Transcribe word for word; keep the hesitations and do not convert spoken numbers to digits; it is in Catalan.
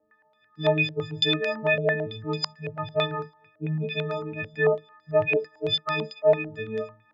La disposició de guarda dels grups de façanes indica l'obligació d'aquests espais a l'interior.